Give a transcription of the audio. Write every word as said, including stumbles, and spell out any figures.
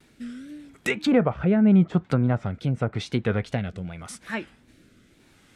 できれば早めにちょっと皆さん検索していただきたいなと思います。はい。